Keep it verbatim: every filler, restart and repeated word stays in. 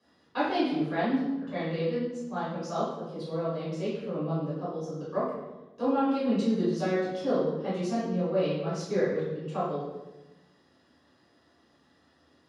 "I thank you, friend," returned David, supplying himself with his royal namesake from among the pebbles of the brook. "Though not given to the desire to kill, had you sent me away, my spirit would have been troubled."